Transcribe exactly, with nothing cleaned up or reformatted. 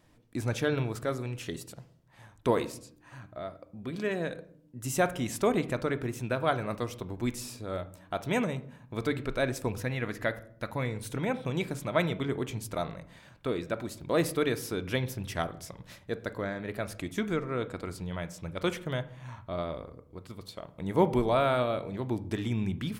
изначальному высказыванию чести. То есть были десятки историй, которые претендовали на то, чтобы быть отменой, в итоге пытались функционировать как такой инструмент, но у них основания были очень странные. То есть, допустим, была история с Джеймсом Чарльзом. Это такой американский ютубер, который занимается ноготочками. Вот это вот все. У него, была, у него был длинный биф